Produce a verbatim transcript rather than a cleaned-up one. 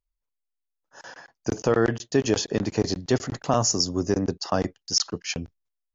The third digit indicated different classes within the type description.